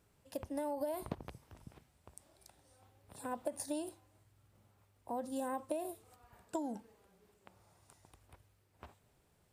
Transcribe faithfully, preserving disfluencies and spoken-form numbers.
कितने हो गए, यहाँ पे थ्री और यहाँ पे टू।